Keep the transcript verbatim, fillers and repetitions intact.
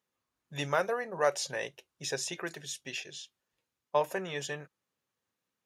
The Mandarin rat snake is a secretive species, often using